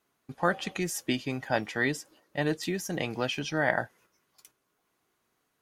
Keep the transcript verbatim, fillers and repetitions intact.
in Portuguese-speaking countries, and its use in English is rare.